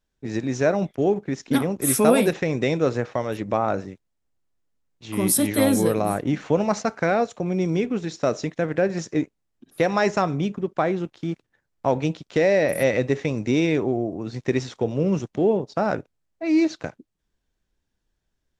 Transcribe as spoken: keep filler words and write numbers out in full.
Eles eram um povo que eles queriam, Não, eles estavam foi. defendendo as reformas de base Com de, de João certeza. Goulart e foram massacrados como inimigos do Estado. Assim que, na verdade, eles, ele quer mais amigo do país do que alguém que quer é, é defender o- os interesses comuns do povo, sabe? É isso, cara.